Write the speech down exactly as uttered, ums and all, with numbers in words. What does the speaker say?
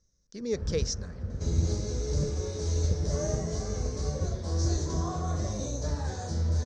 Give me a case knife.